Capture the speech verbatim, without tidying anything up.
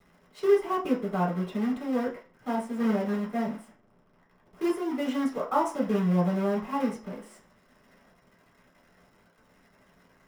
She was happy at the thought of returning to work, classes, and Redmond friends. Pleasing visions were also being woven around Patty's Place.